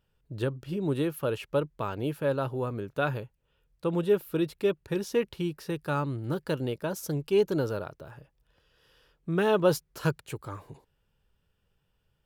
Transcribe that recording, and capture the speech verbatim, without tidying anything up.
जब भी मुझे फर्श पर पानी फैला हुआ मिलता है तो मुझे फ़्रिज के फिर से ठीक से काम न करने का संकेत नज़र आता है। मैं बस थक चुका हूँ।